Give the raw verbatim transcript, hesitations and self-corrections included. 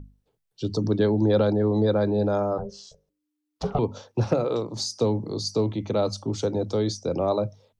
Že to bude umieranie, umieranie na, na stovky krát skúšanie to isté. No ale